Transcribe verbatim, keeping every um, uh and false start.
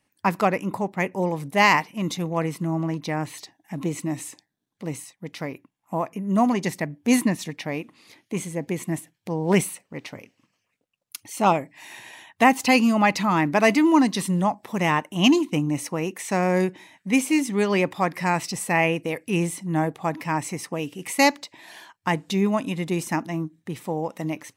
I've got to incorporate all of that into what is normally just a business bliss retreat, or normally just a business retreat. This is a business bliss retreat. So that's taking all my time, but I didn't want to just not put out anything this week. So this is really a podcast to say there is no podcast this week, except I do want you to do something before the next